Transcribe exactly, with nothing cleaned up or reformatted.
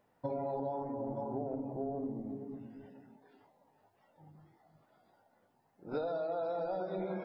ربكم ذلك